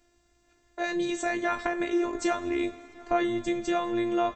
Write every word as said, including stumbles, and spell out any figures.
而弥赛亚还没有降临，他已经降临了。